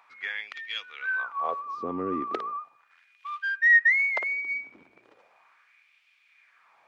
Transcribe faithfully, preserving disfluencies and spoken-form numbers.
gang together in the hot summer evening.